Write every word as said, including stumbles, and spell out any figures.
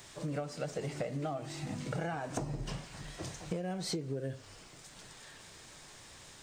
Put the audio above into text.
Mirosul ăsta de fenol și brad. Eram sigură.